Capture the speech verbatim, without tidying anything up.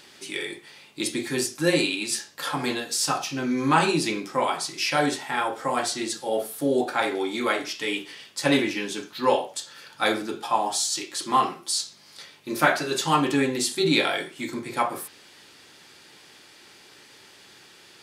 you is because these come in at such an amazing price. It shows how prices of four K or U H D televisions have dropped over the past six months. In fact, at the time of doing this video, you can pick up a